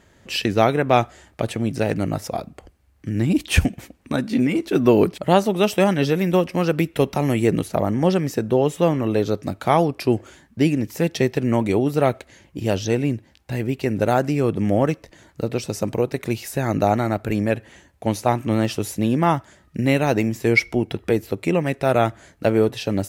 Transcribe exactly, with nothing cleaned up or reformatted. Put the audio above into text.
iz Zagreba pa ćemo ići zajedno na svadbu. Neću, znači neću doći. Razlog zašto ja ne želim doći može biti totalno jednostavan. Može mi se doslovno ležati na kauču, digniti sve četiri noge u zrak i ja želim taj vikend radije odmorit, zato što sam proteklih sedam dana, na primjer, konstantno nešto snima, ne radi mi se još put od petsto kilometara da bi otišao na